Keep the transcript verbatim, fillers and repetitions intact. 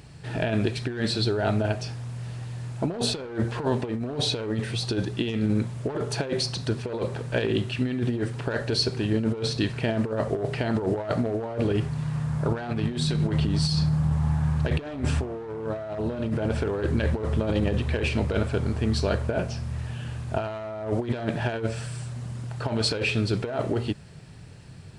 and experiences around that. I'm also probably more so interested in what it takes to develop a community of practice at the University of Canberra, or Canberra more widely, around the use of wikis, again for uh, learning benefit or network learning, educational benefit and things like that. Uh, we don't have conversations about wikis